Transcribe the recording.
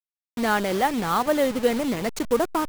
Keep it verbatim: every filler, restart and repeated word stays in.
நானெல்லாம் நாவல் எழுதுவேன்னு நினைச்சு கூட பார்க்கல.